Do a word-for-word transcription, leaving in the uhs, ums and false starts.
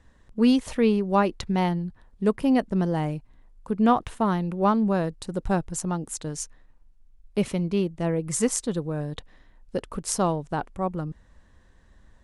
We three white men, looking at the Malay, could not find one word to the purpose amongst us, if indeed there existed a word that could solve that problem.